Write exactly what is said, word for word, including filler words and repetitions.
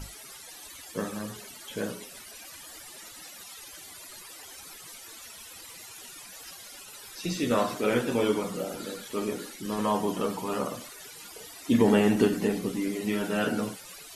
Ajá, certo. Sì, sì, no, sicuramente voglio guardarlo, solo che non ho avuto ancora il momento, il tempo di, di vederlo.